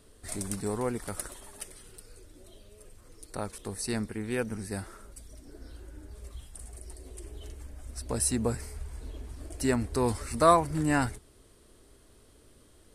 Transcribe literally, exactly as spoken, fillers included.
в видеороликах. Так что всем привет, друзья. Спасибо тем, кто ждал меня.